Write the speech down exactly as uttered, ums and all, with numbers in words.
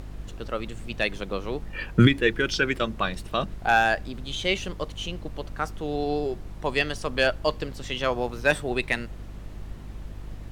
Piotrowicz, witaj Grzegorzu. Witaj Piotrze, witam Państwa. E, I w dzisiejszym odcinku podcastu powiemy sobie o tym, co się działo w zeszły weekend